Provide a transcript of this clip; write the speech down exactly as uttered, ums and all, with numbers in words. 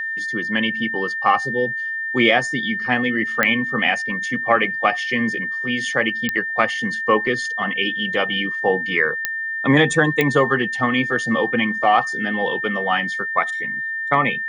to as many people as possible. We ask that you kindly refrain from asking two-parted questions, and please try to keep your questions focused on A E W Full Gear. I'm going to turn things over to Tony for some opening thoughts, and then we'll open the lines for questions. Tony.